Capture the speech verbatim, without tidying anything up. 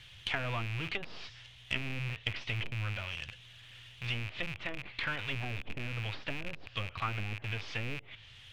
Caroline Lucas, and Extinction Rebellion. The think tank currently has charitable status, but climate activists say